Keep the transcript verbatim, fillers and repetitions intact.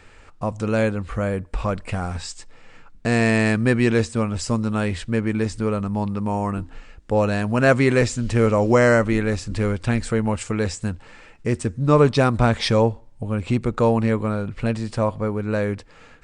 of the Loud and Proud podcast. Um, maybe you listen to it on a Sunday night, maybe you listen to it on a Monday morning, but um, whenever you listen to it or wherever you listen to it, thanks very much for listening. It's another jam-packed show. We're going to keep it going here. We're going to have plenty to talk about with Loud